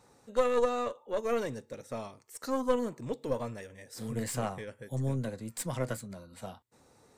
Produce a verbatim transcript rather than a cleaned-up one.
側がわからないんだったらさ、使う側なんてもっとわかんないよね。それさ、思うんだけど、いつも腹立つんだけどさ、